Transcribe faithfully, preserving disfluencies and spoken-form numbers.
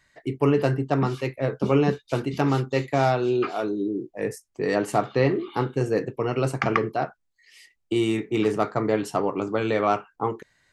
y ponle tantita manteca, ponle tantita manteca al, al, este, al sartén antes de, de ponerlas a calentar y, y les va a cambiar el sabor, las va a elevar, aunque